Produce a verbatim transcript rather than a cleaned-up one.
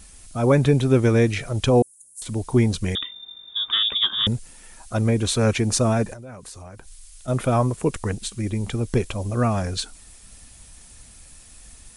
I went into the village and told Constable Queensmead and made a search inside and outside, and found the footprints leading to the pit on the rise.